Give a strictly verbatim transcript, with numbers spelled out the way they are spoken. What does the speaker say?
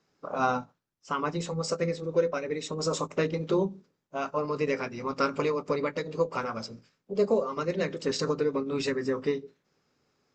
আহ সামাজিক সমস্যা থেকে শুরু করে পারিবারিক সমস্যা সবটাই কিন্তু আহ, ওর মধ্যে দেখা দিই, এবং তার ফলে ওর পরিবারটা কিন্তু খুব খারাপ আছে। তো দেখো, আমাদের না একটু চেষ্টা করতে হবে বন্ধু হিসেবে যে ওকে